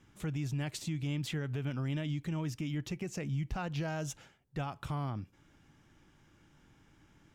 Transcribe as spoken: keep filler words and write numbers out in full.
for these next few games here at Vivint Arena, you can always get your tickets at utah jazz dot com.